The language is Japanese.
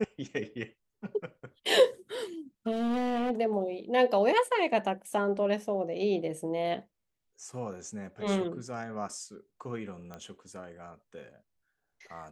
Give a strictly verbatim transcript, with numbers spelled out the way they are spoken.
いやいや。えー、でもなんかお野菜がたくさん取れそうでいいですね。そうですね。やっぱり食材はすっごいいろんな食材があって、うん、あ